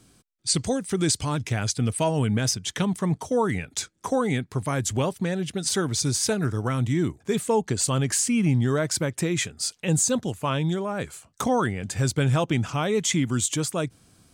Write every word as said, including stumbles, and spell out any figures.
Support for this podcast and the following message come from Corient. Corient provides wealth management services centered around you. They focus on exceeding your expectations and simplifying your life. Corient has been helping high achievers just like